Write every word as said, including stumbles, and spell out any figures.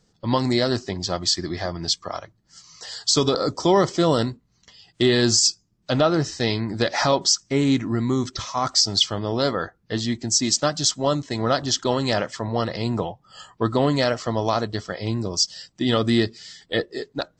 among the other things, obviously, that we have in this product. So the chlorophyllin is another thing that helps aid remove toxins from the liver. As you can see, it's not just one thing. We're not just going at it from one angle. We're going at it from a lot of different angles. You know, the it, it,